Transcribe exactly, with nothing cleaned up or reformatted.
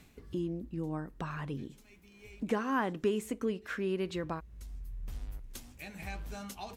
in your body. God basically created your body and have done all